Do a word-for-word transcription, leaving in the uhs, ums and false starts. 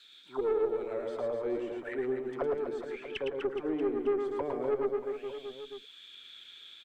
Woe in our salvation, here in Titus, chapter three and verse five.